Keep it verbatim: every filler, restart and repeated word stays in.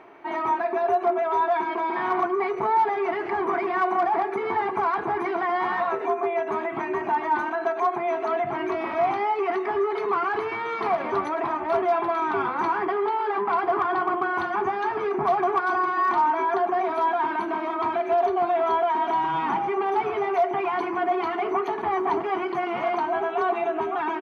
உன்னை போல இருக்கக்கூடிய உலகத்தில பார்த்ததில்லை ஆனந்த கும்மிய தோழி பெண்ணே இருக்கங்குடி மாறி ஓடி ஓடி அம்மா ஆடு மூலம் பாடுவாளம்மா ஆதாளி போடுவாளா அச்சிமலையில வேட்டையாடி மதை யானை கூட்டத்தை சங்கரித்து